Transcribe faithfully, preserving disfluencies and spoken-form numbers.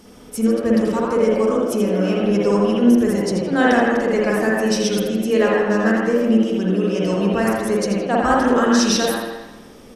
Ținut pentru fapte de corupție în noiembrie două mii unsprezece, Înalta Curte de Casație și Justiție l-a condamnat definitiv în iulie două mii paisprezece la patru ani și șase